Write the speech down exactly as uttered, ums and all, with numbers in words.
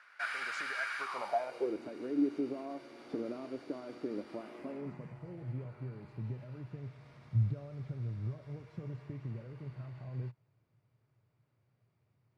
To see the experts on the back where the tight radiuses are, so the novice guys see the flat planes. But the whole deal here is to get everything done in terms of rut work, so to speak, and get everything compounded.